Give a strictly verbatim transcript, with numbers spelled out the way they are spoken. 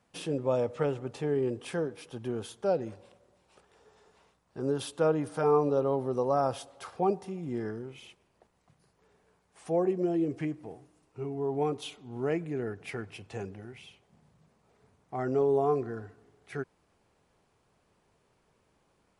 by a Presbyterian church to do a study. And this study found that over the last twenty years, forty million people who were once regular church attenders are no longer church.